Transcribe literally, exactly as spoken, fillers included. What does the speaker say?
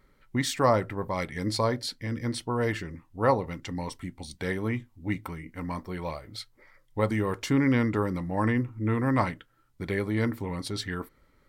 We strive to provide insights and inspiration relevant to most people's daily, weekly, and monthly lives. Whether you are tuning in during the morning, noon, or night, the Daily Influence is here.